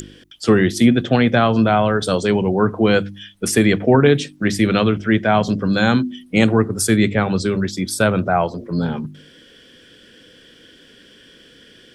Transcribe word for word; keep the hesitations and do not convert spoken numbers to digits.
So we received the twenty thousand dollars. I was able to work with the city of Portage, receive another three thousand dollars from them, and work with the city of Kalamazoo and receive seven thousand dollars from them.